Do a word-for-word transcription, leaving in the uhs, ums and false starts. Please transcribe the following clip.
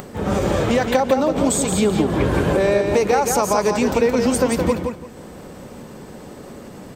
e acaba não conseguindo é, pegar essa vaga de emprego justamente por